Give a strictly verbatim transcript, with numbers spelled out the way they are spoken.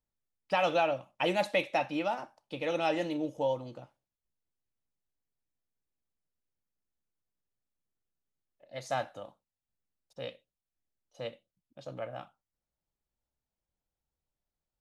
Claro, claro. Hay una expectativa que creo que no ha habido en ningún juego nunca. Exacto. Sí, sí, eso es verdad.